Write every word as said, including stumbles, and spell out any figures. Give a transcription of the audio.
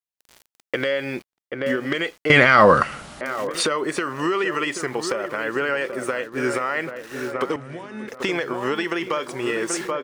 and then and then your minute and hour. So it's a really, really simple setup, and I really like the design. But the one thing that really, really bugs me is